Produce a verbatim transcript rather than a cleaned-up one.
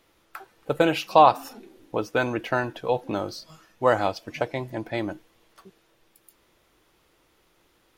The finished cloth was then returned to Oaknose warehouse for checking and payment.